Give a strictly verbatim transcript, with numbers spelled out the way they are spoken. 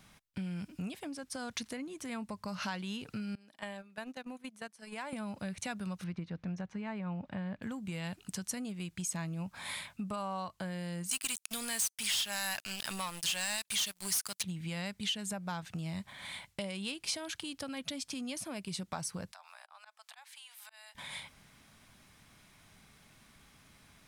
Nie wiem, za co czytelnicy ją pokochali. Będę mówić, za co ja ją, chciałabym opowiedzieć o tym, za co ja ją lubię, co cenię w jej pisaniu, bo Sigrid Nunez pisze mądrze, pisze błyskotliwie, pisze zabawnie. Jej książki to najczęściej nie są jakieś opasłe tomy. Ona potrafi w